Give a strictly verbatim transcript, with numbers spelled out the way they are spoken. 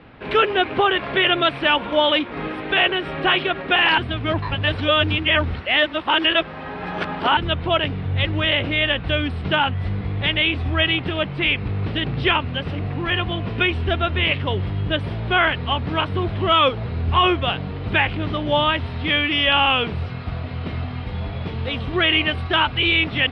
Couldn't have put it better myself, Wally. Spinners take a bow. The roof and this onion and the fun of the on the pudding, and we're here to do stunts. And he's ready to attempt to jump this incredible beast of a vehicle, the spirit of Russell Crowe, over back of the Y Studios. He's ready to start the engine.